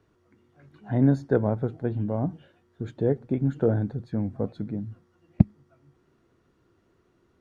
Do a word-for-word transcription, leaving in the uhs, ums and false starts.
Eines der Wahlversprechen war, verstärkt gegen Steuerhinterziehung vorzugehen.